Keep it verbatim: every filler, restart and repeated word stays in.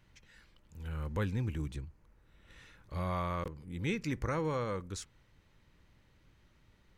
больным людям. А имеет ли право